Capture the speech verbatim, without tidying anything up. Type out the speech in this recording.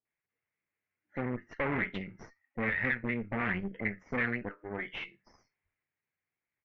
From its origins, there have been buying and selling of origins.